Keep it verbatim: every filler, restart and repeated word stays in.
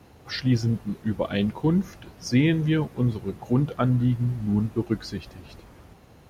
abschließenden Übereinkunft sehen wir unsere Grundanliegen nun berücksichtigt.